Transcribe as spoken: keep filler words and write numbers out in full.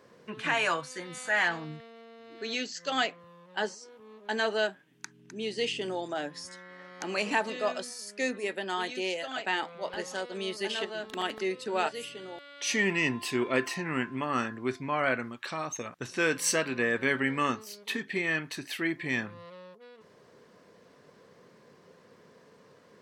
and chaos in sound. We use Skype as another musician almost, and we haven't got a Scooby of an idea about what this other musician might do to us. Tune in to Itinerant Mind with Morad and MacArthur the third Saturday of every month, two p.m. to three p.m.